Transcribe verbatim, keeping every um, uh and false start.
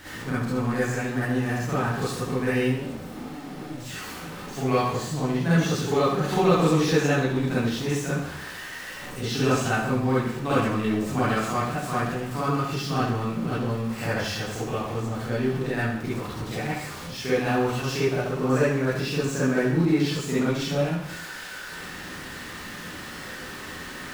Nem tudom, hogy ezzel mennyire találkoztatok, de én foglalkoztam, nem is az, hogy foglalkozom, foglalkozom is ezzel, meg úgy utána is néztem, és úgy azt látom, hogy nagyon jó magyar fajtaink vannak, és nagyon, nagyon kevesen foglalkoznak velük, ugye nem divott kutyák. És például, hogyha sétáltatom az enyémet is, jön szembe egy budi, és azt én megismerem.